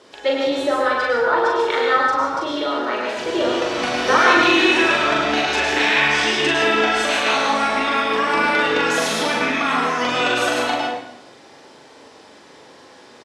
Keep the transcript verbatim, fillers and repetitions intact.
Thank you so much for watching, and I'll talk to you on my next video. Bye!